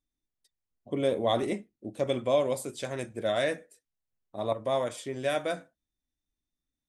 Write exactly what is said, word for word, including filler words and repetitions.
كل وعليه ايه وكابل باور، وصلة شحن الدراعات، على أربعة وعشرين لعبة.